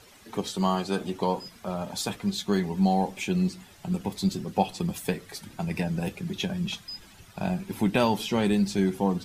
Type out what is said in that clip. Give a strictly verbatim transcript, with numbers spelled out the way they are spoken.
customizer. You've got uh, a second screen with more options, and the buttons at the bottom are fixed, and again they can be changed. Uh, if we delve straight into, for